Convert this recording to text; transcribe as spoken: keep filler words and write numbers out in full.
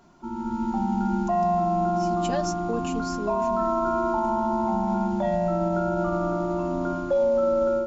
Сейчас очень сложно.